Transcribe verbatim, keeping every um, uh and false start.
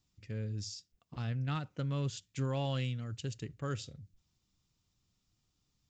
because I'm not the most drawing artistic person.